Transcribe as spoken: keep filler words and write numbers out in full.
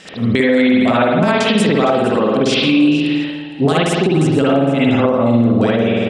buried by, I shouldn't say by the book, but she likes things done in her own way.